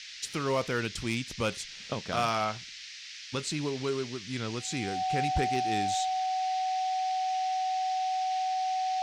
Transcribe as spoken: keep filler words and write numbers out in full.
throw out there in a tweet, but okay. uh, let's see what, what, what you know. Let's see. Uh, Kenny Pickett is